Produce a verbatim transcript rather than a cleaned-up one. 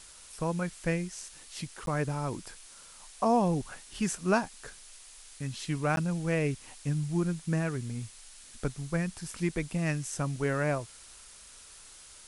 saw my face, she cried out, "Oh, his leg!" And she ran away and wouldn't marry me, but went to sleep again somewhere else.